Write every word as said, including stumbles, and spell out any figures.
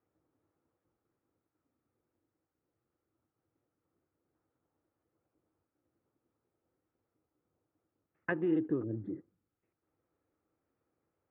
Addirittura.